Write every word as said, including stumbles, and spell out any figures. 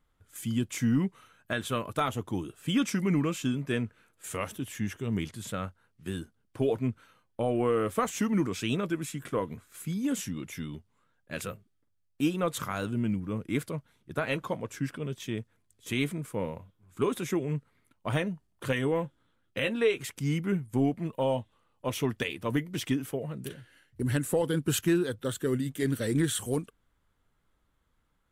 fireogtyve. Altså, der er så gået fireogtyve minutter siden den første tysker meldte sig ved porten. Og øh, først tyve minutter senere, det vil sige klokken fire syvogtyve, altså enogtredive minutter efter, ja, der ankommer tyskerne til chefen for flådestationen, og han kræver anlæg, skibe, våben og, og soldater. Og hvilken besked får han der? Jamen, han får den besked, at der skal jo lige igen ringes rundt